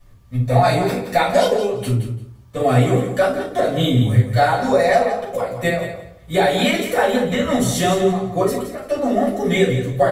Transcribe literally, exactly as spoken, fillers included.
Então aí o recado é outro. Então aí o recado é para mim, o recado é do quartel. E aí ele estaria denunciando uma coisa que está todo mundo com medo, que o quartel